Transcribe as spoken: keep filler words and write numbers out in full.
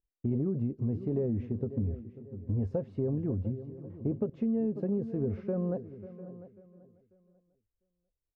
И люди, населяющие этот мир, не совсем люди, и подчиняются они совершенно